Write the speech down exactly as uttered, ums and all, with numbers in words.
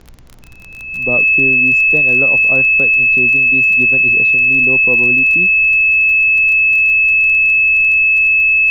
but will we spend a lot of effort in chasing this given its extremely low probability